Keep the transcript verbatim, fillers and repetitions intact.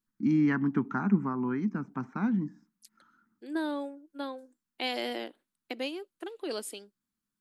E é muito caro o valor aí das passagens? Não, não. É, é bem tranquilo, assim.